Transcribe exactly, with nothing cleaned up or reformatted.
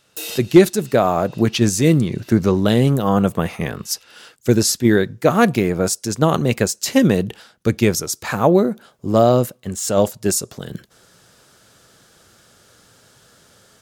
The gift of God, which is in you through the laying on of my hands. For the Spirit God gave us does not make us timid, but gives us power, love, and self-discipline.